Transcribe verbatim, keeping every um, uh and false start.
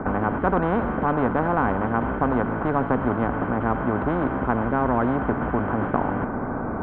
นะครับเจ้าตัวนี้ความละเอียดได้เท่าไหร่นะครับความละเอียดที่เขาเซตอยู่เนี่ยนะครับอยู่ที่หนึ่งพันเก้าร้อยยี่สิบคูณหนึ่งพันสองร้อย